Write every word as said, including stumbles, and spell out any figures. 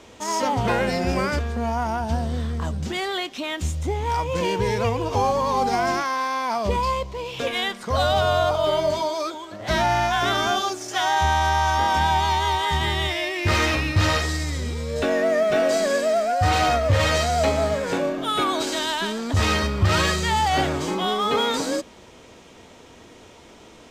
Subverting my pride. I really can't stay. Now, baby, don't hold out. Baby, it's cold, cold outside. Yeah. Oh, God. Oh, God. Oh.